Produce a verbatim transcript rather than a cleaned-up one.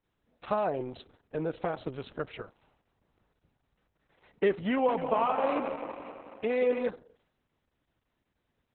times in this passage of Scripture. If you abide in